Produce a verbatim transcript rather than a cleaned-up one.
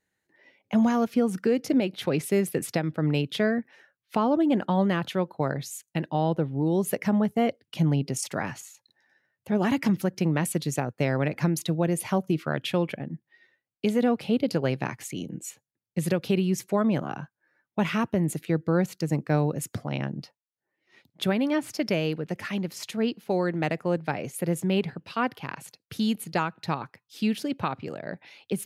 And while it feels good to make choices that stem from nature, following an all-natural course and all the rules that come with it can lead to stress. There are a lot of conflicting messages out there when it comes to what is healthy for our children. Is it okay to delay vaccines? Is it okay to use formula? What happens if your birth doesn't go as planned? Joining us today with the kind of straightforward medical advice that has made her podcast, Peds Doc Talk, hugely popular is